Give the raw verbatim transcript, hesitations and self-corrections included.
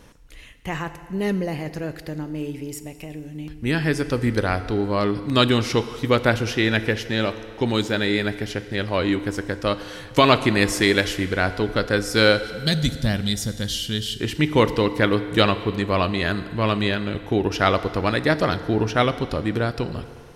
Tehát nem lehet rögtön a mély vízbe kerülni. Mi a helyzet a vibrátóval? Nagyon sok hivatásos énekesnél, a komoly zenei énekeseknél halljuk ezeket a van akinél széles vibrátókat. Ez meddig természetes? És, és mikortól kell ott gyanakodni valamilyen, valamilyen kóros állapota? Van egyáltalán kóros állapota a vibrátónak?